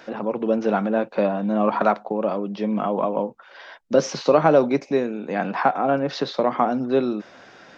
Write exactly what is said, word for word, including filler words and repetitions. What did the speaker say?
برضه بنزل اعملها كان انا اروح العب كوره او الجيم او او او بس الصراحه لو جيت لي يعني الحق، انا نفسي الصراحه انزل